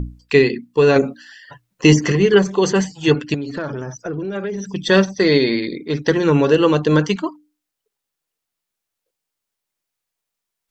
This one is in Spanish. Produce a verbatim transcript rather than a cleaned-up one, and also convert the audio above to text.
que puedan describir las cosas y optimizarlas. ¿Alguna vez escuchaste el término modelo matemático?